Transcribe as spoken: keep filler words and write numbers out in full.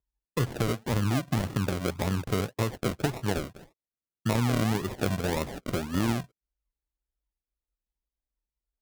Okay, ein mutmachender Gedanke aus der Fischwelt. Mein Name ist Andreas Poirier.